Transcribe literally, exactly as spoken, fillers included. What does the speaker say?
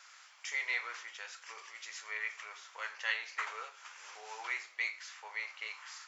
three neighbors which has close, which is very close. One Chinese neighbor who always bakes for me cakes.